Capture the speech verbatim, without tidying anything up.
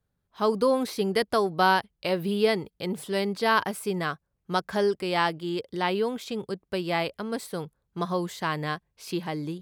ꯍꯧꯗꯣꯡꯁꯤꯡꯗ ꯇꯧꯕ avian influenza ꯑꯁꯤꯅ ꯃꯈꯜ ꯀꯌꯥꯒꯤ ꯂꯥꯏꯑꯣꯡꯁꯤꯡ ꯎꯠꯄ ꯌꯥꯏ ꯑꯃꯁꯨꯡ ꯃꯍꯧꯁꯥꯅ ꯁꯤꯍꯜꯂꯤ꯫